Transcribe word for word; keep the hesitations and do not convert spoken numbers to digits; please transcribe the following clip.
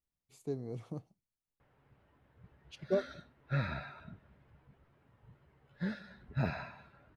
İstemiyorum. Çıkar.